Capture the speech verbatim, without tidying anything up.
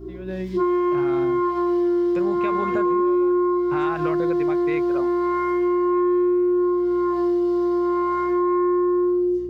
हो जाएगी। हाँ फिर वो क्या बोलता था, हाँ लौंडे का दिमाग देख रहा हूँ।